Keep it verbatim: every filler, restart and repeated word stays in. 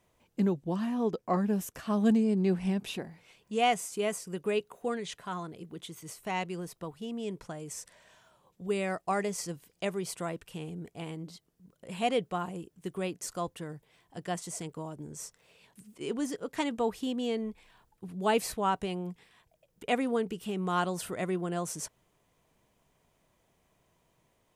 in a wild artist colony in New Hampshire. Yes, yes, the Great Cornish Colony, which is this fabulous bohemian place where artists of every stripe came, and headed by the great sculptor Augustus Saint Gaudens. It was a kind of bohemian, wife-swapping. Everyone became models for everyone else's.